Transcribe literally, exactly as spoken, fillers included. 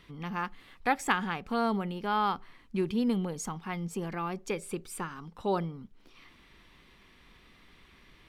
นะคะรักษาหายเพิ่มวันนี้ก็อยู่ที่ หนึ่งหมื่นสองพันสี่ร้อยเจ็ดสิบสาม คน